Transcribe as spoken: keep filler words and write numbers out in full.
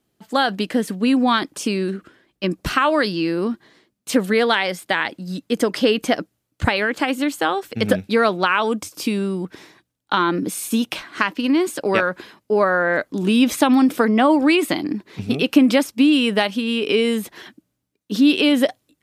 love because we want to empower you to realize that y- it's okay to prioritize yourself. Mm-hmm. It's you're allowed to um, seek happiness or yep. or leave someone for no reason. Mm-hmm. It can just be that he is he is